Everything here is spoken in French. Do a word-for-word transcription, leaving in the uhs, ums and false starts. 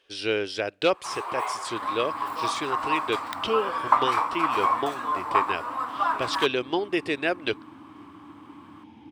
Je, j'adopte cette attitude-là. Je suis en train de tourmenter le monde des ténèbres. Parce que le monde des ténèbres ne